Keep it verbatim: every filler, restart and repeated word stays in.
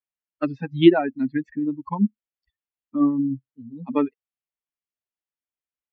Also es hat jeder halt einen Adventskalender bekommen. Ähm, mhm. Aber